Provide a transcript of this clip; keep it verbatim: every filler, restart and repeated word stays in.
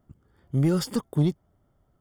مےٚ ٲس نہٕ کُنہِ